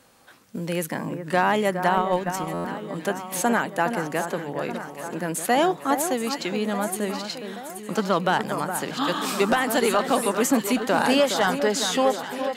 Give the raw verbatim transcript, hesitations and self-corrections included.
diezgan gaļa daudz. Un tad sanāk tā, ka es gatavoju gan sev atsevišķi, vīnam atsevišķi, un tad vēl bērnam atsevišķi. Jo bērns arī vēl kaut ko pavisam citu ēd. Tiešām, tu esi šo